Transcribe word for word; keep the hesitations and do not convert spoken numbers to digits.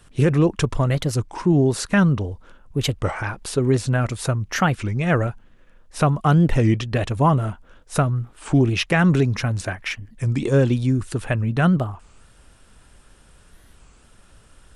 He had looked upon it as a cruel scandal, which had perhaps arisen out of some trifling error, some unpaid debt of honour, some foolish gambling transaction in the early youth of Henry Dunbar.